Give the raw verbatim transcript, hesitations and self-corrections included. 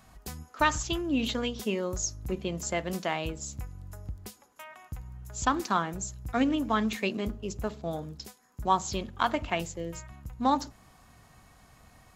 Crusting usually heals within seven days. Sometimes only one treatment is performed, whilst in other cases, multiple